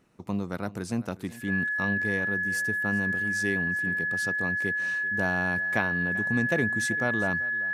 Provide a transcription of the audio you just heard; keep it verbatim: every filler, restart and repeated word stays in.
quando verrà presentato il film Hunger di Stéphane Brisé, un film che è passato anche da Cannes, documentario in cui si parla